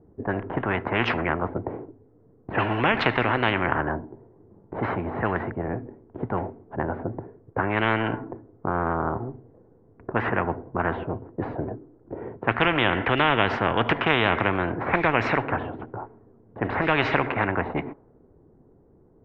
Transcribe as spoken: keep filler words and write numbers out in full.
일단 기도에 제일 중요한 것은 정말 제대로 하나님을 아는 지식이 세워지기를 기도하는 것은 당연한 어, 것이라고 말할 수 있습니다. 자, 그러면 더 나아가서 어떻게 해야 그러면 생각을 새롭게 할 수 있을까? 지금 생각이 새롭게 하는 것이